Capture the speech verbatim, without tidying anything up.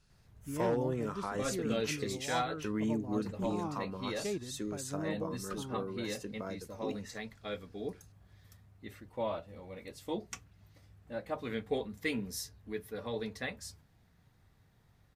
Following a high-speed chase, three would-be Hamas suicide bombers were arrested by the police. Tank overboard, if required, or when it gets full. Now, a couple of important things with the holding tanks.